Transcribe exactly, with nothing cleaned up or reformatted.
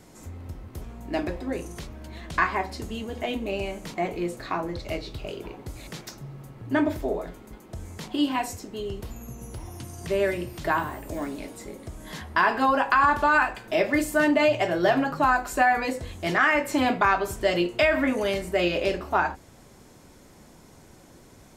Number three, I have to be with a man that is college educated. Number four, he has to be very God-oriented. I go to I B O C every Sunday at eleven o'clock service, and I attend Bible study every Wednesday at eight o'clock.